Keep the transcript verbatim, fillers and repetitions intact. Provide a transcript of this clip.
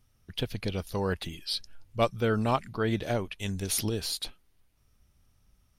certificate authorities, but they're not grayed out in this list.